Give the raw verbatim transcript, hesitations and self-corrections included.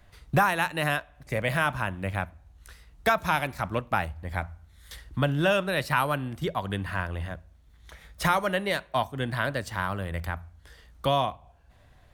ได้แล้วนะฮะเสียไป ห้าพัน นะครับก็พากันขับรถไปนะครับมันเริ่มตั้งแต่เช้าวันที่ออกเดินทางเลยครับเช้าวันนั้นเนี่ยออกเดินทางตั้งแต่เช้าเลยนะครับก็